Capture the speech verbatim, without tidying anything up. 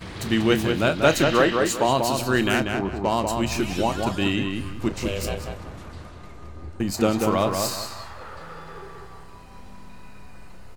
to be with him. That, that's, that's a great, great response. It's a very natural response. We should want to be with Jesus. He's done for us.